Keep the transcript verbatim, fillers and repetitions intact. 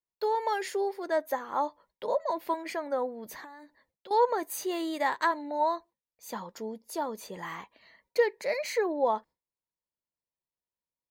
多么舒服的澡，多么丰盛的午餐，多么惬意的按摩！小猪叫起来，这真是我